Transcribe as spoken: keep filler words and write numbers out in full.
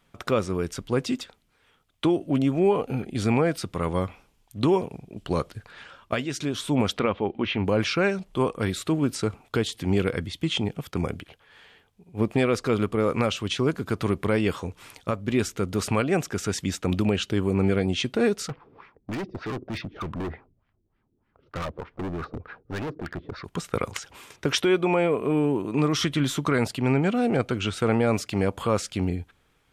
отказывается платить, то у него изымаются права до уплаты. А если сумма штрафа очень большая, то арестовывается в качестве меры обеспечения автомобиль. Вот мне рассказывали про нашего человека, который проехал от Бреста до Смоленска со свистом, думая, что его номера не считаются. двести сорок тысяч рублей штрафов привез за несколько часов. Постарался. Так что, я думаю, нарушители с украинскими номерами, а также с армянскими, абхазскими,